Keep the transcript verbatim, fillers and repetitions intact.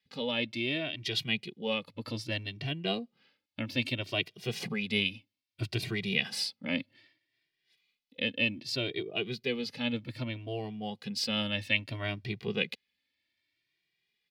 idea and just make it work because they're Nintendo. I'm thinking of like the three D of the three D S, right? And and so it, it was there was kind of becoming more and more concern, I think, around people that